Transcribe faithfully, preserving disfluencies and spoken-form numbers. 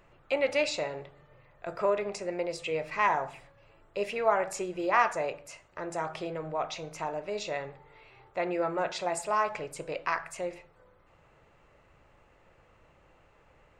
In addition, according to the Ministry of Health, if you are a T V addict and are keen on watching television, then you are much less likely to be active.